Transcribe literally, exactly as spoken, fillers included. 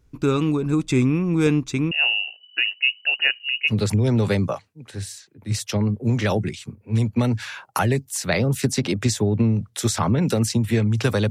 Tướng Nguyễn Hữu Chính, nguyên chính Und das nur im November. Das ist schon unglaublich. Nimmt man alle zweiundvierzig Episoden zusammen, dann sind wir mittlerweile